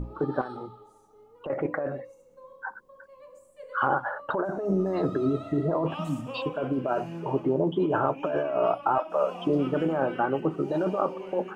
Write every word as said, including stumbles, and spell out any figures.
कुछ गाने चेक कर। हाँ, थोड़ा सा इनमें बेस भी है और पीछे का भी बात होती है ना कि यहाँ पर अ, आप ट्यून जब इन गानों को सुनते हैं ना तो आपको